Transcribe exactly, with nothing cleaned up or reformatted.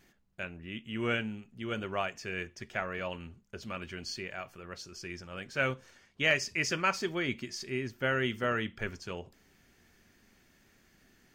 And you, you earn you earn the right to to carry on as manager and see it out for the rest of the season, I think. So, yeah, it's, it's a massive week. It's, it is very, very pivotal.